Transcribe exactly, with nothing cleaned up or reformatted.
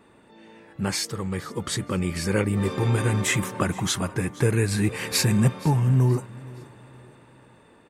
Na stromech obsypaných zralými pomeranči v parku svaté Terezy se nepohnul